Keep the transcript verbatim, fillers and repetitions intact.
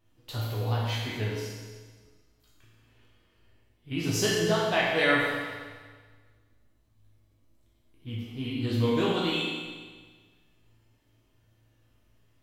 tough to watch because he's a sitting duck back there. He, he his mobility